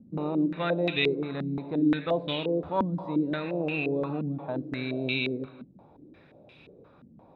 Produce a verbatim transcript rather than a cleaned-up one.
ينقلب إليك البصر خاسئا وهو حسير